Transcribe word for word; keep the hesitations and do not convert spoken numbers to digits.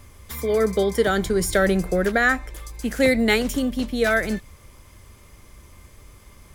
floor bolted onto a starting quarterback. He cleared nineteen P P R and